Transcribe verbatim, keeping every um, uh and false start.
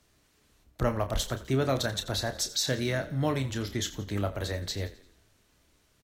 Però amb la perspectiva dels anys passats seria molt injust discutir la presència.